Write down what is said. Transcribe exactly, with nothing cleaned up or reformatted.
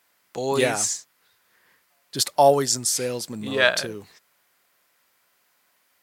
boys. Yeah. Just always in salesman mode, yeah. too.